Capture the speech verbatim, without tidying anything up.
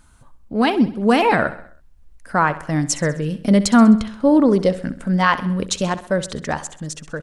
When? Where?" cried Clarence Hervey, in a tone totally different from that in which he had first addressed Mister Percy.